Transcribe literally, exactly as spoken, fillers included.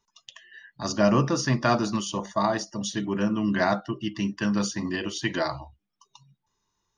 As garotas sentadas no sofá estão segurando um gato e tentando acender o cigarro.